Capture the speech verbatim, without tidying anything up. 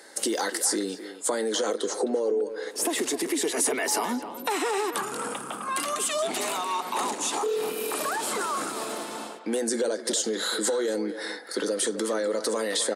akcji, fajnych żartów, humoru. Stasiu, czy ty piszesz es em es a? Międzygalaktycznych wojen, które tam się odbywają, ratowania świata.